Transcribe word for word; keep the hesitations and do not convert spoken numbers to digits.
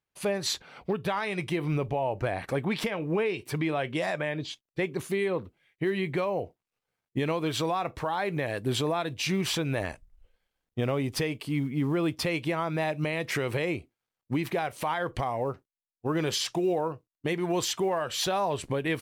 offense, we're dying to give them the ball back. Like, we can't wait to be like, yeah, man, it's take the field. Here you go. You know, there's a lot of pride in that. There's a lot of juice in that. You know, you take you you really take on that mantra of, hey, we've got firepower. We're going to score. Maybe we'll score ourselves, but if